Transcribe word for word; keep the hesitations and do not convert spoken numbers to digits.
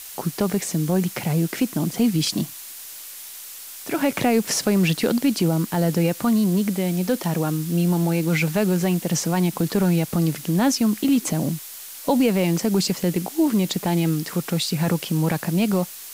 kultowych symboli kraju kwitnącej wiśni. Trochę krajów w swoim życiu odwiedziłam, ale do Japonii nigdy nie dotarłam, mimo mojego żywego zainteresowania kulturą Japonii w gimnazjum i liceum, objawiającego się wtedy głównie czytaniem twórczości Haruki Murakamiego